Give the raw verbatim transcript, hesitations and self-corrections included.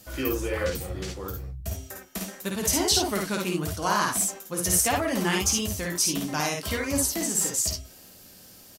feels there is really important. The potential for cooking with glass was discovered in nineteen thirteen by a curious physicist.